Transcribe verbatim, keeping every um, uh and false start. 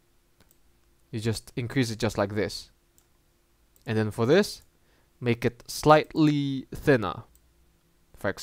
you just increase it just like this. And then for this, make it slightly thinner.